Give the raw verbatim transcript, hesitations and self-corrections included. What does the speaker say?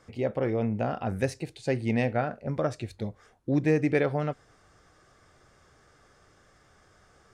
Για προϊόντα, αν δεν σκεφτώ σαν γυναίκα, δεν μπορώ να σκεφτώ ούτε τι περιεχόμενο.